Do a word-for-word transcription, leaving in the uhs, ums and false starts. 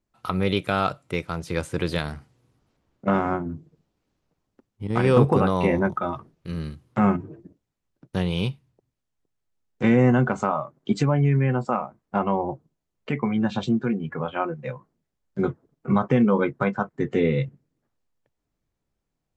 アメリカって感じがするじゃん。うん。あれ、ニューヨークどこだっけなんの、か、うん。うん。何？えー、なんかさ、一番有名なさ、あの、結構みんな写真撮りに行く場所あるんだよ。なんか摩天楼がいっぱい立ってて、